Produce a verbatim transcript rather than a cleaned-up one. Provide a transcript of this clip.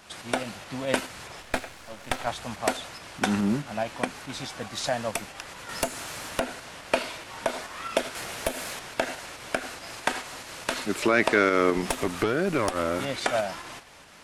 three and two eight of the custom house. Mm-hmm. And I con this is the design of it. It's like a, a bird or a... Yes, uh,